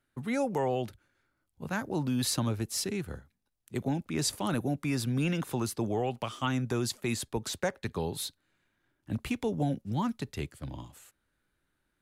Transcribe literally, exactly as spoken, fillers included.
The real world, well, that will lose some of its savor. It won't be as fun. It won't be as meaningful as the world behind those Facebook spectacles, and people won't want to take them off.